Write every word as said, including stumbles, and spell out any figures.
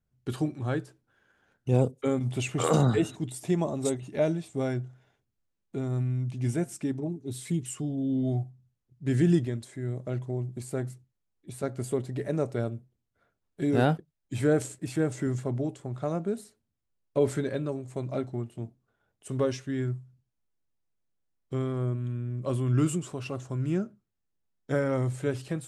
Betrunkenheit. Ja. Ähm, das spricht ein echt gutes Thema an, sage ich ehrlich, weil ähm, die Gesetzgebung ist viel zu bewilligend für Alkohol. Ich sag, ich sag, das sollte geändert werden. Äh, Ja? Ich wäre ich wär für ein Verbot von Cannabis, aber für eine Änderung von Alkohol so. Zum Beispiel, ähm, also ein Lösungsvorschlag von mir. Äh, vielleicht kennst